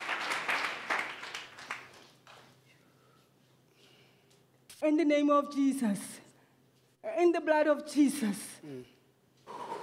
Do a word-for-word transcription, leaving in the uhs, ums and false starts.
In the name of Jesus, in the blood of Jesus. Mm.